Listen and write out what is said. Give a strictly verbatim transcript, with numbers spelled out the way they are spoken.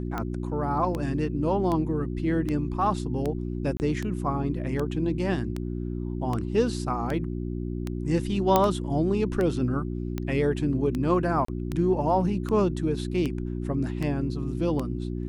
at the corral, and it no longer appeared impossible that they should find Ayrton again. On his side, if he was only a prisoner, Ayrton would no doubt do all he could to escape from the hands of the villains,